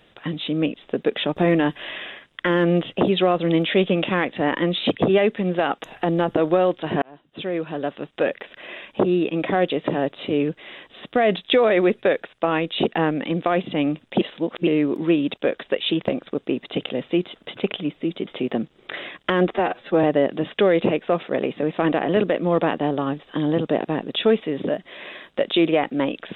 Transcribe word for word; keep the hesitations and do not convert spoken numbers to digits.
and she meets the bookshop owner. And he's rather an intriguing character, and she, he opens up another world to her through her love of books. He encourages her to spread joy with books by um, inviting people to read books that she thinks would be particular suit, particularly suited to them. And that's where the, the story takes off, really. So we find out a little bit more about their lives and a little bit about the choices that, that Juliet makes